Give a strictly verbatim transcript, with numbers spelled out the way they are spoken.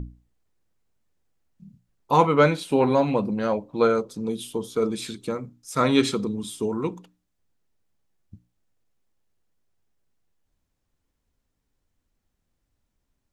Abi ben hiç zorlanmadım ya okul hayatında hiç sosyalleşirken. Sen yaşadın mı zorluk?